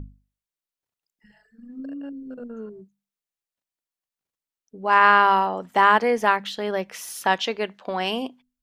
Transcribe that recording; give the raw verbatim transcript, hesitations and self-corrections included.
Ooh. Wow, that is actually like such a good point.